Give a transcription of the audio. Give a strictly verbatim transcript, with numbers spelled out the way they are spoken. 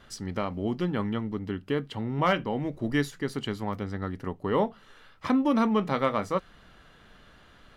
모든 영령분들께 정말 너무 고개 숙여서 죄송하다는 생각이 들었고요. 한 분 한 분 다가가서